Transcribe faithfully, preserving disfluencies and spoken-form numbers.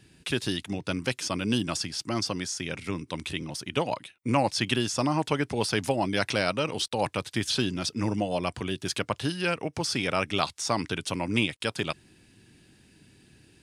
kritik mot den växande nynazismen som vi ser runt omkring oss idag. Nazigrisarna har tagit på sig vanliga kläder och startat till synes normala politiska partier och poserar glatt samtidigt som de nekar till att